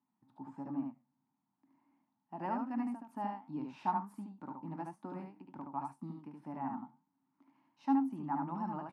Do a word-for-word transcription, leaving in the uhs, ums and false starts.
firmy. Reorganizace je šancí pro investory i pro vlastníky firem. Šancí na mnohem lepší